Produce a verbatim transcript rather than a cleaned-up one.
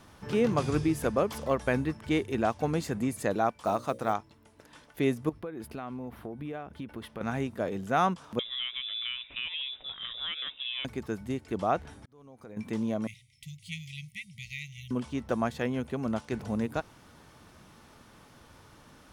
के मगरबी सबर्ब्स और पेंडिट के इलाकों में शदीद सैलाब का खतरा। फेसबुक पर इस्लामोफोबिया की पुष्पनाही का इल्ज़ाम की तस्दीक के बाद दोनों क्वारंटाइनिया में। टोक्यो ओलंपिक बगैर मुल्की तमाशाइयों के मुनक्किद होने का